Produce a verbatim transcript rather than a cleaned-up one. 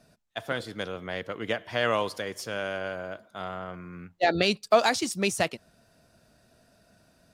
first is middle of May, but we get payrolls data. Um... Yeah, May. Oh, actually, it's May second.